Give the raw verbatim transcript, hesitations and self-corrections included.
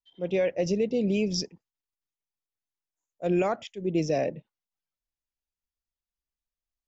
but your agility leaves a lot to be desired.